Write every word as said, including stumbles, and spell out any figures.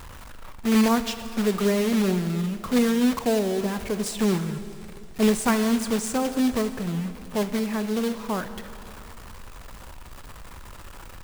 We marched through the gray morning, clear and cold after the storm, and the silence was seldom broken, for we had little heart.